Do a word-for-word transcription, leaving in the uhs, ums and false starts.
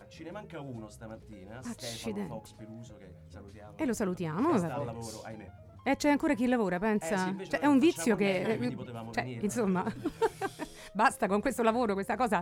Ce ne manca uno stamattina, Accidenti. Stefano Fox Peluso, che salutiamo. E lo salutiamo. Sta al lavoro, ahimè. E c'è ancora chi lavora, pensa? Eh sì, cioè, è un vizio che... Niente, quindi potevamo cioè, venire. Insomma, basta con questo lavoro, questa cosa